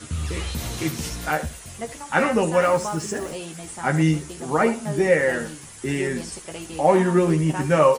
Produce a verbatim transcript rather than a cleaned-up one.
it, it's I I don't know what else to say. I mean, right there is all you really need to know.